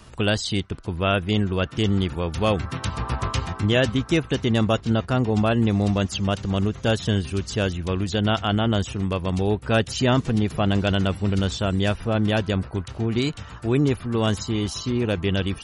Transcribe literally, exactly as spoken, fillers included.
Klasy topokavavy ny lohatenin'ny vaovao. Ny adikevitra teny Ambatonakanga omaly ny momba ny tsy maty manota sy ny zo tsy azo ivalozana anana ny solombava-mahoaka tsy ampy ny fananganana vondrona samihafa miady amin'ny kolikoly hoy ny filohan'ny C S I Rabenarivo